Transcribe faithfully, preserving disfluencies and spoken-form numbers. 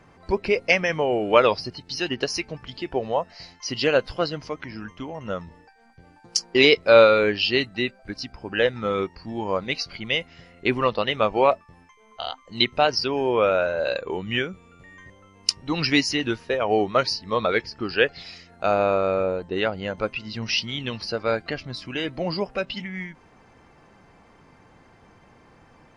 Poké M M O. Alors cet épisode est assez compliqué pour moi. C'est déjà la troisième fois que je le tourne. Et euh, j'ai des petits problèmes pour m'exprimer. Et vous l'entendez, ma voix ah, n'est pas au, euh, au mieux. Donc je vais essayer de faire au maximum avec ce que j'ai. Euh, D'ailleurs il y a un papillon chini, donc ça va cache me saouler. Bonjour Papilu.